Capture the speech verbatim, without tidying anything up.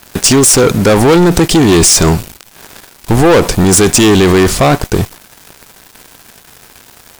катился довольно-таки весел. Вот незатейливые факты,